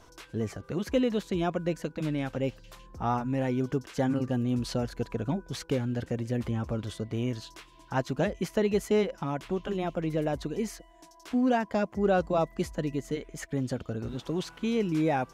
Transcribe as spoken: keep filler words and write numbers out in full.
ले सकते हो। उसके लिए दोस्तों यहाँ पर देख सकते हो मैंने यहाँ पर एक आ, मेरा यूट्यूब चैनल का नेम सर्च करके रखा हूँ, उसके अंदर का रिजल्ट यहाँ पर दोस्तों देर आ चुका है। इस तरीके से आ, टोटल यहाँ पर रिजल्ट आ चुका है। इस पूरा का पूरा को आप किस तरीके से स्क्रीनशॉट करोगे दोस्तों, उसके लिए आप